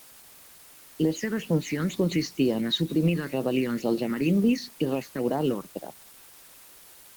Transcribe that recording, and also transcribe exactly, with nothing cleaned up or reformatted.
Les seves funcions consistien a suprimir les rebel·lions dels amerindis i restaurar l'ordre.